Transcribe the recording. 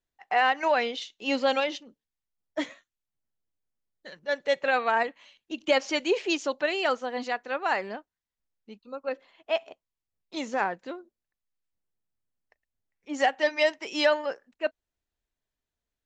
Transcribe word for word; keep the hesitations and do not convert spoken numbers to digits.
anões. E os anões não têm trabalho. E que deve ser difícil para eles arranjar trabalho. Digo-te uma coisa. É, é- exato. Exatamente. E ele